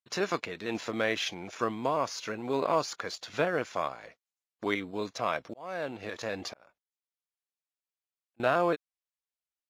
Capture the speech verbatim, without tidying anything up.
certificate information from master and will ask us to verify. We will type Y and hit enter. Now it